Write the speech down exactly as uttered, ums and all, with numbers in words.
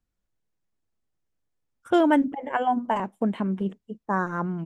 คือมันเป็นอารมณ์แบบคุณทำพิธีกรรม